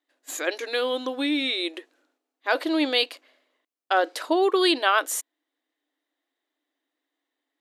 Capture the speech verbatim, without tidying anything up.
Fentanyl in the weed. How can we make a totally not